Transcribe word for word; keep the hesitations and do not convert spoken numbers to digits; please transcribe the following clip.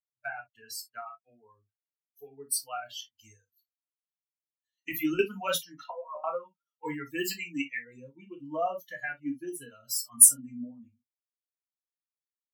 baptist dot org forward slash give. If you live in Western Colorado or you're visiting the area, we would love to have you visit us on Sunday morning.